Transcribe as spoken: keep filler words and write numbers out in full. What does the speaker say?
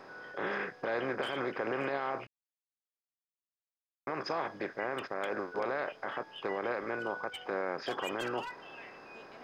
لان دخل بيكلمني قعد كمان صاحبي فاهم، فالولاء اخدت ولاء منه، اخدت ثقة منه.